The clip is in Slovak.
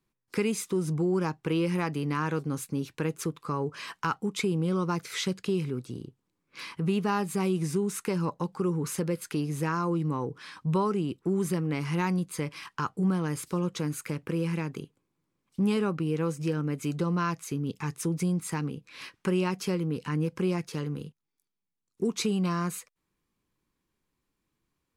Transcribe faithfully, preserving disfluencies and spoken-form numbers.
Kristus búra priehrady národnostných predsudkov a učí milovať všetkých ľudí. Vyvádza ich z úzkeho okruhu sebeckých záujmov, borí územné hranice a umelé spoločenské priehrady. Nerobí rozdiel medzi domácimi a cudzincami, priateľmi a nepriateľmi. Učí nás,